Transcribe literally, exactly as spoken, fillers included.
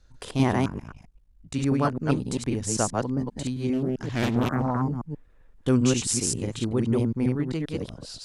Can I? Do you want me to be a supplement to you? Hang on. Don't you see that you would make me ridiculous?